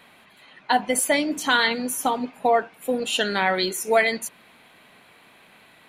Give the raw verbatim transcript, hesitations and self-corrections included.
At the same time, some court functionaries weren't